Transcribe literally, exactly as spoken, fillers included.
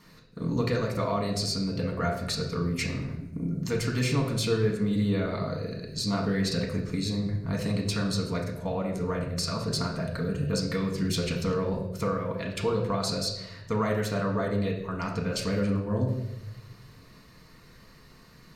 look at like the audiences and the demographics that they're reaching. The traditional conservative media is not very aesthetically pleasing. I think in terms of like the quality of the writing itself, it's not that good. It doesn't go through such a thorough, thorough editorial process. The writers that are writing it are not the best writers in the world.